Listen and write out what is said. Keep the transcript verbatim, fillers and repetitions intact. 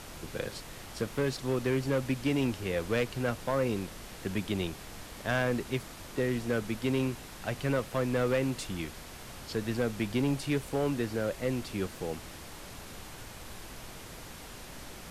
verse. So first of all, there is no beginning here. Where can I find the beginning? And if there is no beginning, I cannot find no end to you. So there's no beginning to your form, there's no end to your form.